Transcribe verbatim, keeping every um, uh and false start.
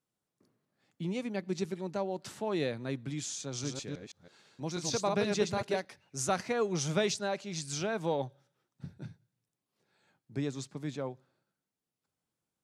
I nie wiem, jak będzie wyglądało twoje najbliższe życie. Może trzeba będzie tak jak Zacheusz wejść na jakieś drzewo, by Jezus powiedział,